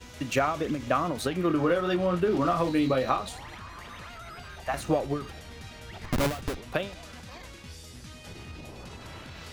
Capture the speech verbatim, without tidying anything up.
the job at McDonald's. They can go do whatever they want to do. We're not holding anybody hostage. That's what we're, you know, like what we're paying.